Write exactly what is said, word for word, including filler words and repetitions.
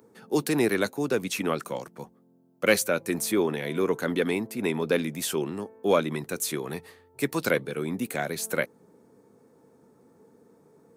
o tenere la coda vicino al corpo. Presta attenzione ai loro cambiamenti nei modelli di sonno o alimentazione che potrebbero indicare stress.